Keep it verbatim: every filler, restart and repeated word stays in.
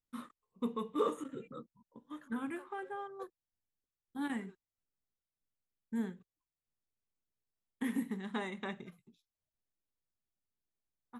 なるほど。はい。うん。はいはい。